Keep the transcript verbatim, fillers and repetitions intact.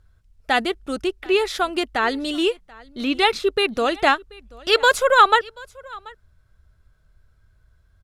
তাদের প্রতিক্রিয়ার সঙ্গে তাল মিলিয়ে লিডারশিপের দলটা এ বছরও আমার